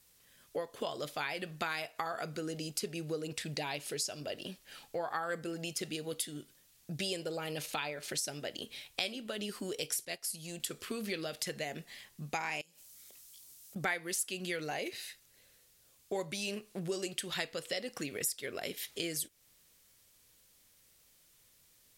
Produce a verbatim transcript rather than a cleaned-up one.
or qualified by our ability to be willing to die for somebody, or our ability to be able to be in the line of fire for somebody. Anybody who expects you to prove your love to them by, by risking your life or being willing to hypothetically risk your life is